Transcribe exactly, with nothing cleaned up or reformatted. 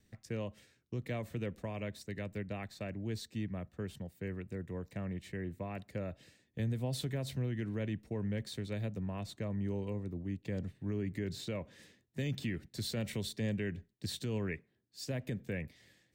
cocktail. Look out for their products. They got their Dockside whiskey, my personal favorite, their Door County Cherry vodka. And they've also got some really good ready pour mixers. I had the Moscow Mule over the weekend. Really good. So thank you to Central Standard Distillery. Second thing,